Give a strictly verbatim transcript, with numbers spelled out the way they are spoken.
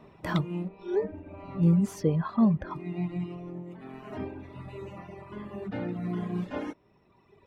头，您随后头。